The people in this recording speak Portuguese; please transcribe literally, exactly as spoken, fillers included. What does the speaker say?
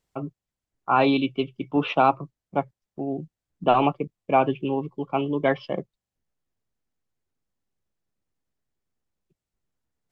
sabe? Aí ele teve que puxar pra, pra tipo, dar uma quebrada de novo e colocar no lugar certo.